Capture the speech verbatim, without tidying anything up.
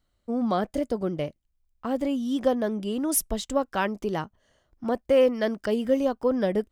ನಾನು ಮಾತ್ರೆ ತಗೊಂಡೆ, ಆದ್ರೆ ಈಗ ನಂಗೇನೂ ಸ್ಪಷ್ಟವಾಗ್ ಕಾಣ್ತಿಲ್ಲ ಮತ್ತೆ ನನ್ ಕೈಗಳು ಯಾಕೋ ನಡುಗ್ತಿವೆ.